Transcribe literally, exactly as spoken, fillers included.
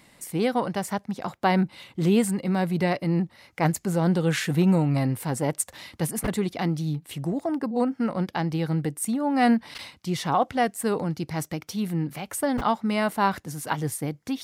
Sphäre und das hat mich auch beim Lesen immer wieder in ganz besondere Schwingungen versetzt. Das ist natürlich an die Figuren gebunden und an deren Beziehungen. Die Schauplätze und die Perspektiven wechseln auch mehrfach. Das ist alles sehr dicht